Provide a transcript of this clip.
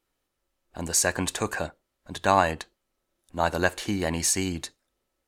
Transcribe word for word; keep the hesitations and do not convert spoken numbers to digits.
And the second took her, and died, neither left he any seed.